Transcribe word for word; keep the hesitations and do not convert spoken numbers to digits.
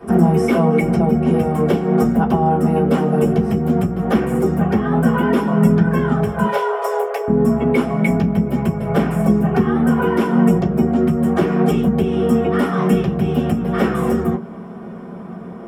My soul in Tokyo, my army of lovers.